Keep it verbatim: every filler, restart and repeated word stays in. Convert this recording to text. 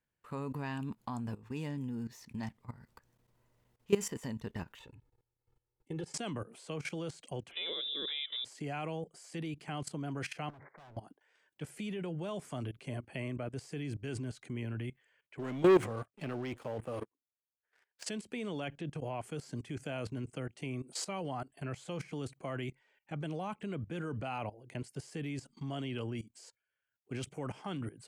program on the Real News Network. Here's his introduction. In December, Socialist Alternative Seattle City Council member Kshama Sawant defeated a well-funded campaign by the city's business community to remove her in a recall vote. Since being elected to office in two thousand thirteen, Sawant and her Socialist Party have been locked in a bitter battle against the city's moneyed elites, which has poured hundreds